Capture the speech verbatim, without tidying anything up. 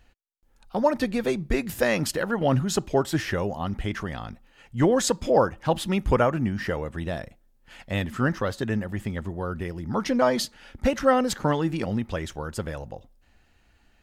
I wanted to give a big thanks to everyone who supports the show on Patreon. Your support helps me put out a new show every day. And if you're interested in Everything Everywhere Daily merchandise, Patreon is currently the only place where it's available.